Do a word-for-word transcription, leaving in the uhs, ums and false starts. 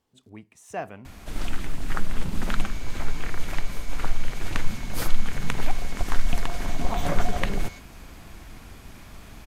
Week seven.